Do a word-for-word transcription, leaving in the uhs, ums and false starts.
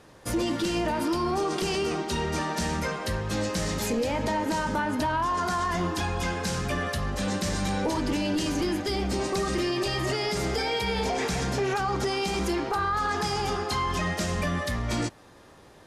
Снеги разлуки, цвета запоздалой, утренней звезды, утренней звезды, желтые тюльпаны.